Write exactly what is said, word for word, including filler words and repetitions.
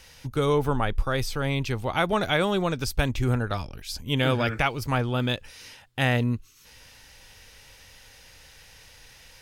go over my price range of what I want. I only wanted to spend two hundred dollars, you know, mm-hmm. like that was my limit. And